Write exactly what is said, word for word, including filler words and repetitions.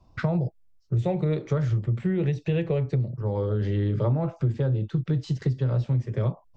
chambre, je sens que, tu vois, je peux plus respirer correctement. Genre, euh, j'ai vraiment, je peux faire des toutes petites respirations, et cetera.